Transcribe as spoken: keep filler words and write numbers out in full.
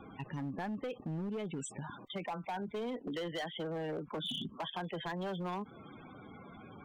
la cantante Nuria Yusta. Soy cantante desde hace pues bastantes años, ¿no?